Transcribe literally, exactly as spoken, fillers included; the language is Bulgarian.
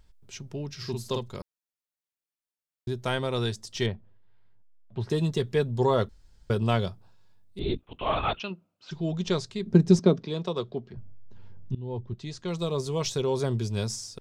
ще получиш отстъпка. Таймера да изтече. Последните пет броя веднага. И по този начин психологически притискат клиента да купи. Но ако ти искаш да развиваш сериозен бизнес,